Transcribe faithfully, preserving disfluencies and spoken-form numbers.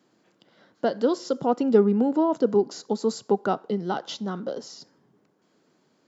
But those supporting the removal of the books also spoke up in large numbers